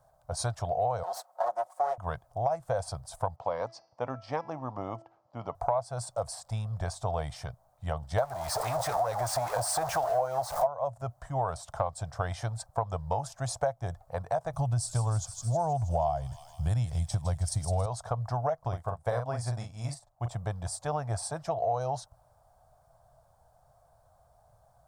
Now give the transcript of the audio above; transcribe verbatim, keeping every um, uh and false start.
Essential oils are the fragrant life essence from plants that are gently removed through the process of steam distillation. Youngevity's Ancient Legacy essential oils are of the purest concentrations from the most respected and ethical distillers worldwide. Many Ancient Legacy oils come directly from families in the East which have been distilling essential oils